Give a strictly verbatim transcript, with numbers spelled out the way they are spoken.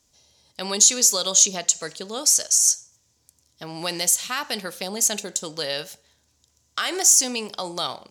And when she was little, she had tuberculosis. And when this happened, her family sent her to live, I'm assuming alone.